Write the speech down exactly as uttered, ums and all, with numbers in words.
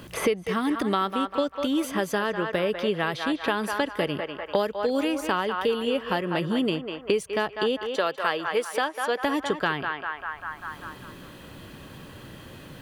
सिद्धांत मावी को तीस हजार रुपये की राशि ट्रांसफ़र करें और पूरे साल के लिए हर महीने इसका एक चौथाई हिस्सा स्वतः चुकाएं।